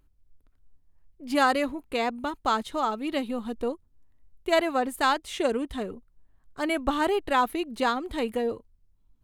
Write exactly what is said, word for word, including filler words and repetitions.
જ્યારે હું કેબમાં પાછો આવી રહ્યો હતો ત્યારે વરસાદ શરૂ થયો અને ભારે ટ્રાફિક જામ થઈ ગયો.